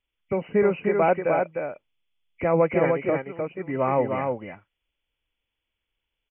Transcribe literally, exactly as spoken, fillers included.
तो फिर उसके बाद क्या हुआ, क्या हुआ कि रानी का उससे विवाह हो गया।